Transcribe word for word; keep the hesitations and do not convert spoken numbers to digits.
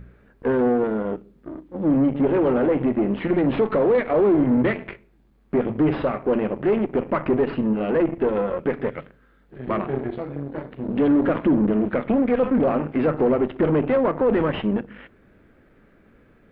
mi tirevano la legge dentro, ci penso che aveva un bec per bessa con aeroplani, per pas che bessin la legge per terra. Voilà. Del cartoon, del cartoon che era più grande, esatto, permetteva a co' di macchine.